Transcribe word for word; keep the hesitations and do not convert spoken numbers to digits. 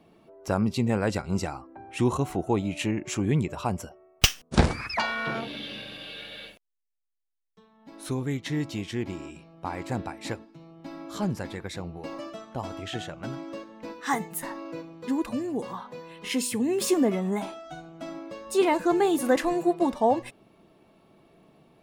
咱们今天来讲一讲如何俘获一只属于你的汉子。所谓知己知彼，百战百胜，汉子这个生物到底是什么呢？汉子如同我，是雄性的人类。既然和妹子的称呼不同，